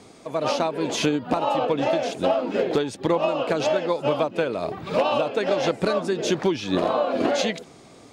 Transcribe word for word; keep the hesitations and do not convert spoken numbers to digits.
Warszawy czy partii politycznych. To jest problem każdego obywatela, dlatego że prędzej czy później ci,